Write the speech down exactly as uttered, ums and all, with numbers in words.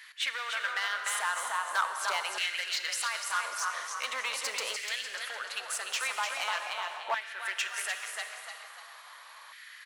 She rode on a man's saddle, notwithstanding the invention of side saddles, introduced into England in the fourteenth century by Anne, wife of Richard the Second.